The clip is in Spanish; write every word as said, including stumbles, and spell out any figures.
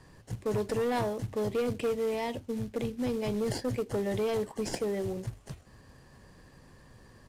Por otro lado, podría crear un prisma engañoso que colorea el juicio de uno.